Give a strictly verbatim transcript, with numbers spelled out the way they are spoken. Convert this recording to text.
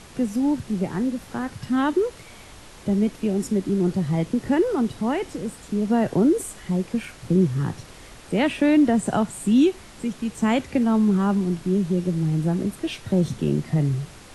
gesucht, die wir angefragt haben, damit wir uns mit ihm unterhalten können. Und heute ist hier bei uns Heike Springhardt. Sehr schön, dass auch Sie sich die Zeit genommen haben und wir hier gemeinsam ins Gespräch gehen können.